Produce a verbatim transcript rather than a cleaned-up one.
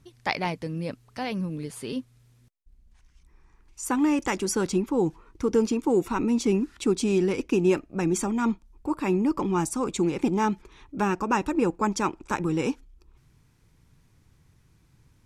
tại đài tưởng niệm các anh hùng liệt sĩ. Sáng nay tại trụ sở Chính phủ, Thủ tướng Chính phủ Phạm Minh Chính chủ trì lễ kỷ niệm bảy mươi sáu năm Quốc khánh nước Cộng hòa xã hội chủ nghĩa Việt Nam và có bài phát biểu quan trọng tại buổi lễ.